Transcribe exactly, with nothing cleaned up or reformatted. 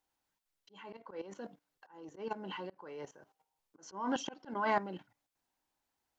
في حاجة كويسة بت عايزاه يعمل حاجة كويسة، بس هو مش شرط إن هو يعملها.